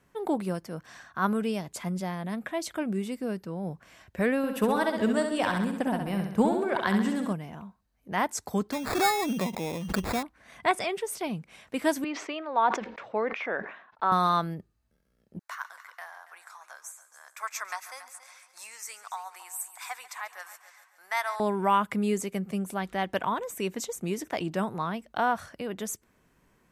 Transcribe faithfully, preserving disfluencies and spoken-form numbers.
곡이어도 아무리 잔잔한 클래시컬 뮤직이어도 별로 좋아하는 음악이 아니더라면 도움을 안 주는 거네요. That's 고통스러운 거고, 그렇죠? That's interesting because we've seen lots of torture, um, uh, what do you call those? Uh, torture methods using all these heavy type of metal, rock music and things like that. But honestly, if it's just music that you don't like, ugh, it would just